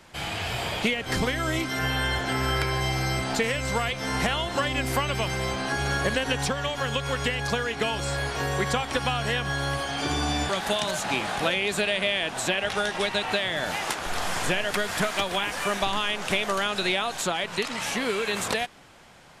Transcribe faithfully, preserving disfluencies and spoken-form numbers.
He had Cleary to his right, Helm right in front of him. And then the turnover, and look where Dan Cleary goes. We talked about him. Rafalski plays it ahead. Zetterberg with it there. Zetterberg took a whack from behind, came around to the outside, didn't shoot, instead